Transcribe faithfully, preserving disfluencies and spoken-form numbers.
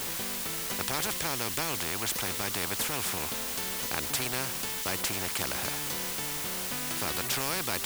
The part of Paolo Baldi was played by David Threlfall, and Tina by Tina Kelleher. Father Troy by